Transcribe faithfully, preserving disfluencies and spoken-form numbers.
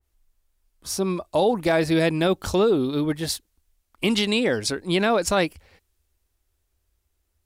some old guys who had no clue, who were just engineers. Or, you know, it's like,